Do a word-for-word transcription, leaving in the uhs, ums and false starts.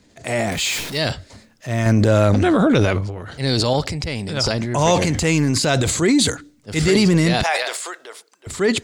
ash. Yeah. And um, I've never heard of that before. And it was all contained inside yeah. your refrigerator. All contained inside the freezer. The it didn't even impact yeah, yeah. The, fr- the, the fridge